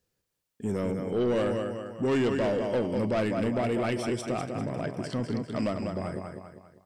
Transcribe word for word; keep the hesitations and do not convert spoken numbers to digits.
You know, or worry about, oh, nobody nobody likes your stock. I'm not like this company. I'm not going to buy it.